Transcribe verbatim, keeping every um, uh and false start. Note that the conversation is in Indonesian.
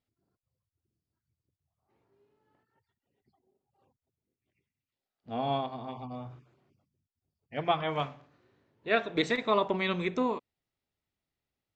Oh, heeh, heeh. Emang emang. Ya biasanya kalau peminum gitu